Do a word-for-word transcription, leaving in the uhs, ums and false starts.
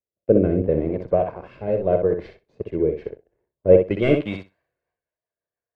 the ninth inning. It's about a high leverage situation. Like the Yankees,